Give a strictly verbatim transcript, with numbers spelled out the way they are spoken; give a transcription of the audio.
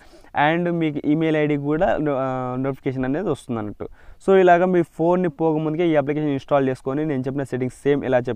And మీకు email ID కూడా notification అనేది వస్తుంది అన్నట్టు. సో ఇలాగ మీ ఫోన్ని పోకముందుకే ఈ అప్లికేషన్ ఇన్స్టాల్ చేసుకొని నేను చెప్పిన సెట్టింగ్స్ సేమ్ ఇలా